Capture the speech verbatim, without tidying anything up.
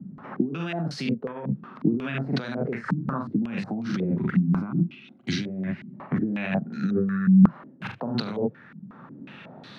Uvedomujem si to, uvedomujem si to aj na tej skúsenosti mojej služby ako kňaza, že, že mm, v tomto roku